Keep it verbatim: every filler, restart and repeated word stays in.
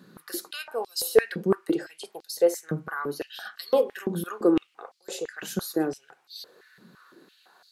В десктопе у вас все это будет переходить непосредственно в браузер. Они друг с другом очень хорошо связаны.